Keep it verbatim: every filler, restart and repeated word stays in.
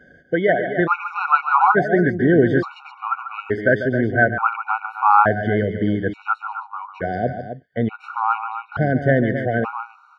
But yeah, the hardest thing to do is just, especially when you have five J L B that's just your job, and you're trying content, you're trying to